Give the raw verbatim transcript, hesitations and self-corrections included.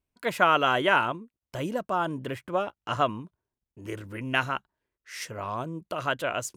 पाकशालायां तैलपान् दृष्ट्वा अहं निर्विण्णः, श्रान्तः च अस्मि।